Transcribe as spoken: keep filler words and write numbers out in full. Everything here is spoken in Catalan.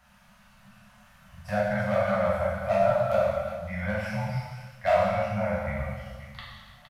ja que es va veure afectada per diversos canvis negatius.